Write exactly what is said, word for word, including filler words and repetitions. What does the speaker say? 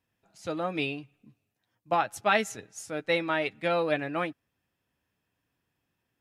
Salome bought spices so that they might go and anoint